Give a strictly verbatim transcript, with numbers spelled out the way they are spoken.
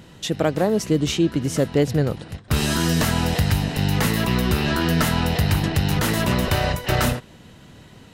В нашей программе следующие пятьдесят пять минут.